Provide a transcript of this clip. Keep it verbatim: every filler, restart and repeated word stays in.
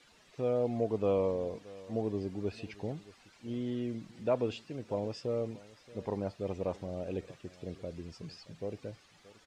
мога да, мога да загубя всичко. И да, бъдещите ми планове са на първо място да разрасна Electric Extreme, това е бизнеса ми с моторите.